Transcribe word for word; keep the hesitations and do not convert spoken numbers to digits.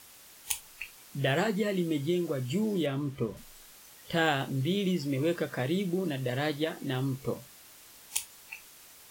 Daraja limejengwa juu ya mto. Taa mbili zimeweka karibu na daraja na mto.